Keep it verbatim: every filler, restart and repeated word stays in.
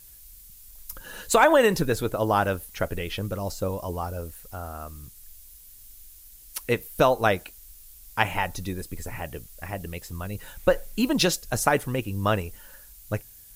So I went into this with a lot of trepidation, but also a lot of, um, it felt like I had to do this because I had to, I had to make some money. But even just aside from making money, like